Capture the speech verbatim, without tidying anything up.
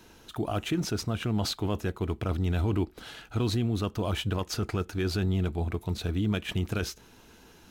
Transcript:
A čin se snažil maskovat jako dopravní nehodu. Hrozí mu za to až dvacet let vězení nebo dokonce výjimečný trest.